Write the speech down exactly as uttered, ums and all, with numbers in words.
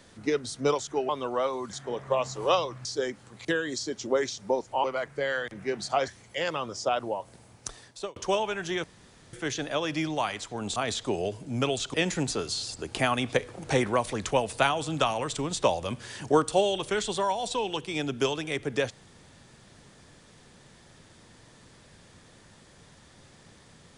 Gibbs Middle School on the road, school across the road. It's a precarious situation, both all the way back there in Gibbs High School and on the sidewalk. So twelve energy efficient L E D lights were in high school, middle school entrances. The county pay, paid roughly twelve thousand dollars to install them. We're told officials are also looking into building a pedestrian